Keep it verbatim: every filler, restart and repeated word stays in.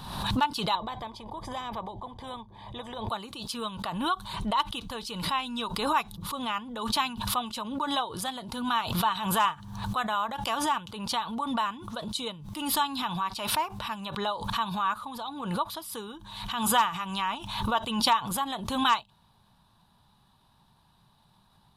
Ban chỉ đạo ba tám chín quốc gia và Bộ Công Thương, lực lượng quản lý thị trường cả nước đã kịp thời triển khai nhiều kế hoạch, phương án đấu tranh phòng chống buôn lậu, gian lận thương mại và hàng giả. Qua đó đã kéo giảm tình trạng buôn bán, vận chuyển, kinh doanh hàng hóa trái phép, hàng nhập lậu, hàng hóa không rõ nguồn gốc xuất xứ, hàng giả, hàng nhái và tình trạng gian lận thương mại.